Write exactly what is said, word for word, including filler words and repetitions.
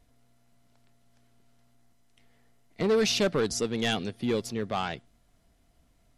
And there were shepherds living out in the fields nearby,